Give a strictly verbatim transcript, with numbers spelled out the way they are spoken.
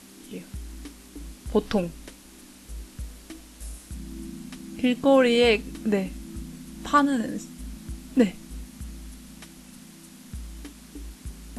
보통 길거리에 네 파는 네